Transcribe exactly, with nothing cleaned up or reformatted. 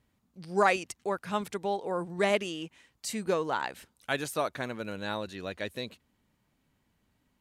right or comfortable or ready to go live. I just thought kind of an analogy. Like, I think